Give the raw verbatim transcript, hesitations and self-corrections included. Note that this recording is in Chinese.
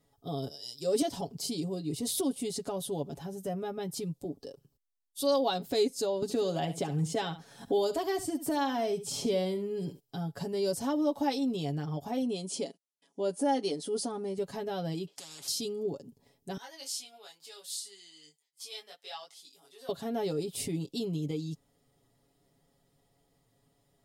呃，有一些统计或者有些数据是告诉我们它是在慢慢进步的。说完非洲就来讲一下，我大概是在前呃，可能有差不多快一年啊，快一年前，我在脸书上面就看到了一个新闻，然后它这个新闻就是今天的标题，就是我看到有一群印尼的移